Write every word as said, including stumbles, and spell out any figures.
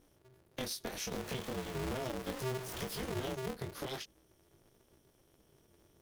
Especially people you love. If you love, you can crush